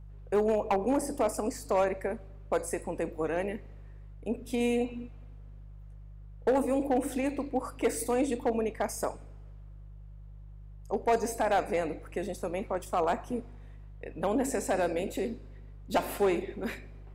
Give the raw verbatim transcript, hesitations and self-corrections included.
eu, alguma situação histórica, pode ser contemporânea, em que houve um conflito por questões de comunicação. Ou pode estar havendo, porque a gente também pode falar que não necessariamente já foi, né?